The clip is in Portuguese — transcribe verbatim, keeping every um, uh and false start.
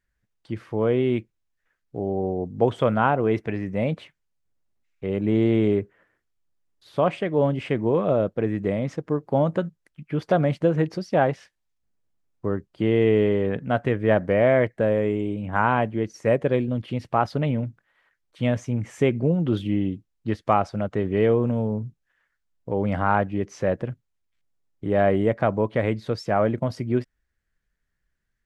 que foi o Bolsonaro, o ex-presidente. Ele só chegou onde chegou a presidência por conta justamente das redes sociais. Porque na T V aberta e em rádio, etcétera, ele não tinha espaço nenhum. Tinha, assim, segundos de, de espaço na T V ou, no, ou em rádio, etcétera. E aí acabou que a rede social ele conseguiu